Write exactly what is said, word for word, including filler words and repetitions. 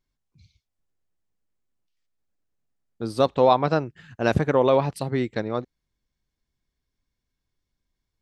بالظبط. هو عامة انا فاكر والله واحد صاحبي كان يقعد